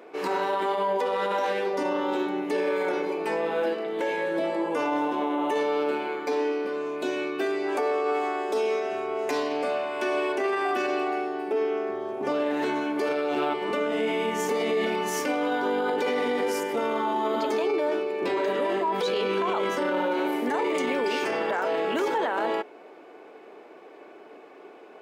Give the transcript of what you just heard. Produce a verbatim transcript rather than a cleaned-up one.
How I wonder what you are. When the blazing sun is gone. Rectangle, the roof of shaped house. Now we use dark blue color.